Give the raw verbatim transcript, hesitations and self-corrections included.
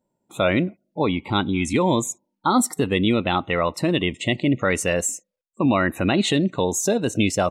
Phone, or you can't use yours, ask the venue about their alternative check-in process. For more information, call Service New South